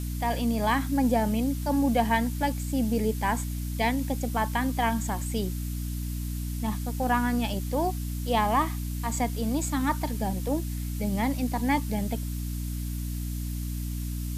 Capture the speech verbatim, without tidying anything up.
Style inilah menjamin kemudahan, fleksibilitas, dan kecepatan transaksi. Nah, kekurangannya itu ialah aset ini sangat tergantung dengan internet dan teknologi.